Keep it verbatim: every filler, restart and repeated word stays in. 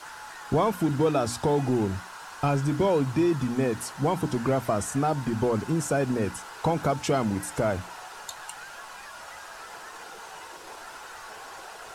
One footballer score goal. As the ball dey the net, one photographer snap the ball inside net, come capture am with sky.